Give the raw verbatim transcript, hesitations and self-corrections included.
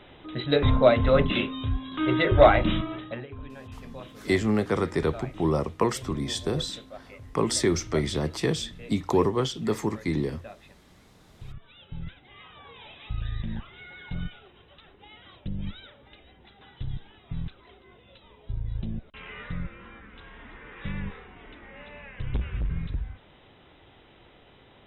This looks quite dodgy. Is it right? A liquid nitrogen phosphorus. És una carretera popular pels turistes, pels seus paisatges i corbes de forquilla.